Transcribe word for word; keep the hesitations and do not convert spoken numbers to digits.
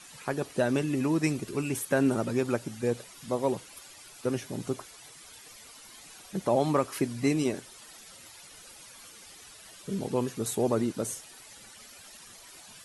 حاجه بتعمل لي لودنج تقول لي استنى انا بجيب لك الداتا. ده غلط، ده مش منطقي. انت عمرك في الدنيا الموضوع مش بالصعوبه دي بس